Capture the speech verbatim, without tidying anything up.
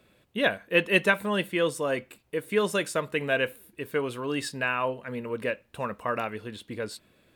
Yeah, it it definitely feels like it feels like something that if if it was released now, I mean, it would get torn apart, obviously, just because